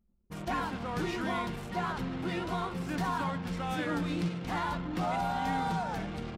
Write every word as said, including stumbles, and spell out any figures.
Stop. This is our we dream. Won't stop. We won't this stop. This is our desire. Till we have more.